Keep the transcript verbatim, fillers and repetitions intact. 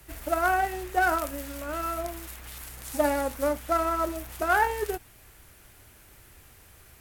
flying down in love, that was promised by the